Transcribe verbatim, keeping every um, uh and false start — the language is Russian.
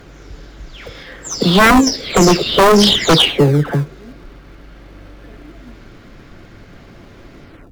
Ян Алексеевич Пащенко.